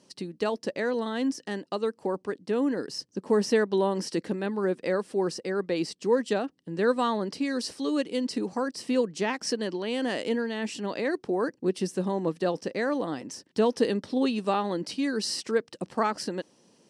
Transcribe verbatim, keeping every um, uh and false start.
to Delta Airlines and other corporate donors. The Corsair belongs to Commemorative Air Force Air Base, Georgia, and their volunteers flew it into Hartsfield-Jackson Atlanta International Airport, which is the home of Delta Airlines. Delta employee volunteers stripped approximately